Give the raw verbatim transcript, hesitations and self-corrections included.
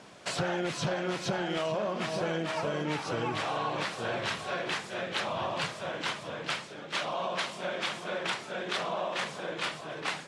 Sing it, sing it, sing on, sing, sing it, sing on, sing, sing, sing on, sing, sing, sing on, sing, sing, sing on, sing, sing.